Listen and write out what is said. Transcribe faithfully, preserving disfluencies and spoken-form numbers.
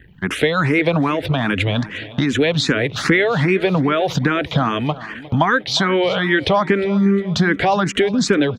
at Fairhaven Wealth Management. His website, fairhaven wealth dot com. Mark, so uh, you're talking to college students and they're